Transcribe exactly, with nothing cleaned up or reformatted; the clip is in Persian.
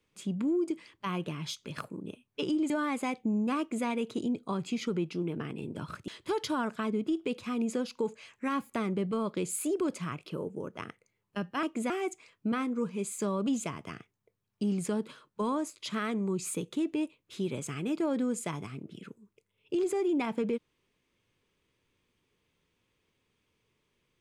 بود برگشت به خونه. به ایلزا ازت نگذره که این آتیش رو به جون من انداختی. تا چارقد و دید به کنیزاش گفت رفتن به باغ سیب و ترکه آوردن و بگذد من رو حسابی زدن. ایلزاد باز چند مش سکه به پیرزنه داد و زدن بیرون. ایلزاد این دفعه به